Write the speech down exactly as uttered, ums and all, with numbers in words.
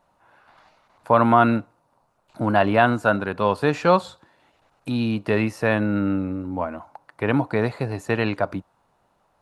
Forman una alianza entre todos ellos y te dicen, bueno, queremos que dejes de ser el capitán